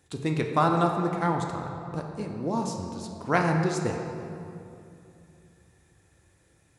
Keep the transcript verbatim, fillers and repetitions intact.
To think it fine enough in the cow's time, but it wasn't as grand as that.